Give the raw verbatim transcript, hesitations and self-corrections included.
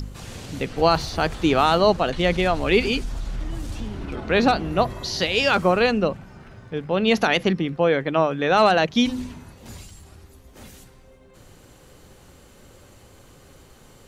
De Quas activado. Parecía que iba a morir y... sorpresa, no, se iba corriendo el Pony, esta vez el Pimpollo, que no le daba la kill.